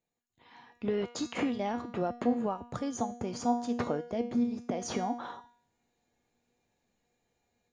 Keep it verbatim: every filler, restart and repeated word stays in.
Le titulaire doit pouvoir présenter son titre d'habilitation